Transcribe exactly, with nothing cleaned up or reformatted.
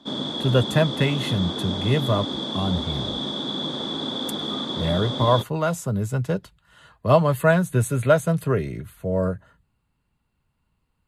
to the temptation to give up on him. Very powerful lesson, isn't it? Well, my friends, this is lesson three for